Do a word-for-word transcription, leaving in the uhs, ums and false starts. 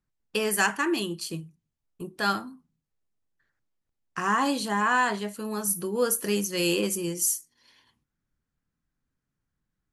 Exatamente. Então, ai, já, já fui umas duas, três vezes.